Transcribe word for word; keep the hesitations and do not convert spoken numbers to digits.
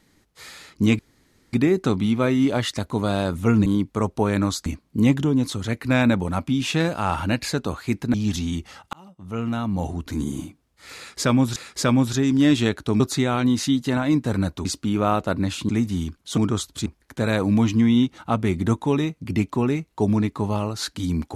Někdy to bývají až takové vlny propojenosti. Někdo něco řekne nebo napíše a hned se to chytne jíří a vlna mohutní. Samozřejmě, že k tomu sociální sítě na internetu zpívá ta dnešní lidí. Jsou dost při, které umožňují, aby kdokoliv, kdykoliv komunikoval s kýmkoliv.